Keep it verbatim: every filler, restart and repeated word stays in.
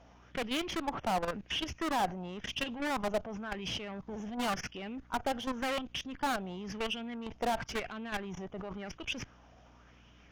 Podjęciem uchwały wszyscy radni szczegółowo zapoznali się z wnioskiem, a także z załącznikami złożonymi w trakcie analizy tego wniosku przez